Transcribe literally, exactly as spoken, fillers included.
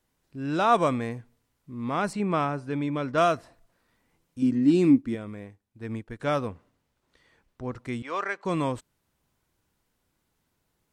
Lávame más y más de mi maldad, y límpiame de mi pecado, porque yo reconozco